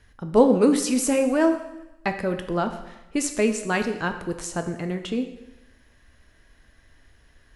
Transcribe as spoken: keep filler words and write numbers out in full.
"A bull moose, you say, Will?" echoed Bluff, his face lighting up with sudden energy.